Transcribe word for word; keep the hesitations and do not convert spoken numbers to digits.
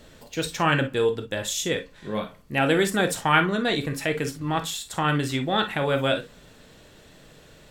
just trying to build the best ship. Right. Now, there is no time limit. You can take as much time as you want. However,